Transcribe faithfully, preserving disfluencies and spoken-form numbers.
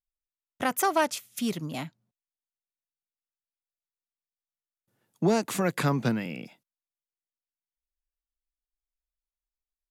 Pracować w firmie. Work for a company.